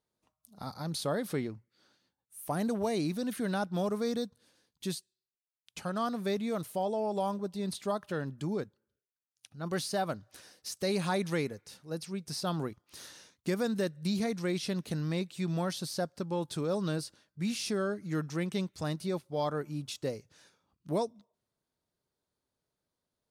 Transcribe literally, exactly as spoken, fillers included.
I- I'm sorry for you. Find a way, even if you're not motivated, just turn on a video and follow along with the instructor and do it. Number seven, stay hydrated. Let's read the summary. Given that dehydration can make you more susceptible to illness, be sure you're drinking plenty of water each day. Well,